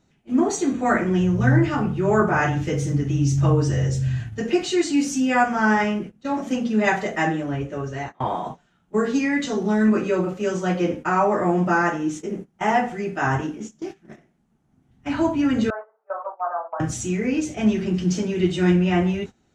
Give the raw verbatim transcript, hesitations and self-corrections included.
And most importantly, learn how your body fits into these poses. The pictures you see online, don't think you have to emulate those at all. We're here to learn what yoga feels like in our own bodies, and every body is different. I hope you enjoyed the Yoga one oh one series, and you can continue to join me on YouTube.